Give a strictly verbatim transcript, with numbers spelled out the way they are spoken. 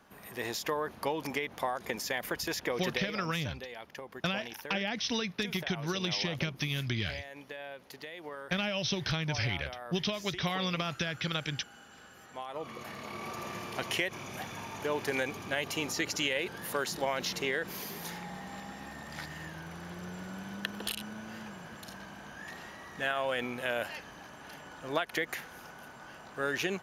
the historic Golden Gate Park in San Francisco for today Kevin Durant. Sunday, October twenty-third. And I, I actually think it could really shake up the N B A. And uh, today we're and I also kind of hate it. We'll talk with Carlin about that coming up in model. A kit built in the nineteen sixty-eight, first launched here. Now in uh, electric version.